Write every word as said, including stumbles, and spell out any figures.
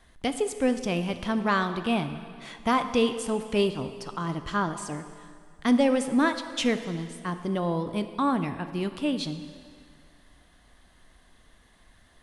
Bessie's birthday had come round again, that date so fatal to Ida Palliser, and there was much cheerfulness at the Knoll in honour of the occasion.